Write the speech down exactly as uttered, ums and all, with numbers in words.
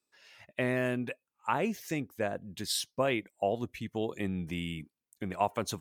And I think that despite all the people in the in the offensive